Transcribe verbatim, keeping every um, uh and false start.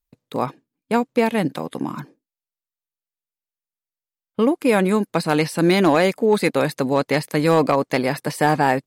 ja oppia rentoutumaan. Lukion jumppasalissa meno ei kuusitoistavuotiaasta joogautelijasta säväyttänyt.